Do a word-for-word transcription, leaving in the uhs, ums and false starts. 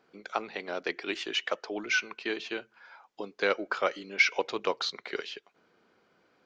Anhänger der griechisch-katholischen Kirche und der ukrainisch-orthodoxen Kirche.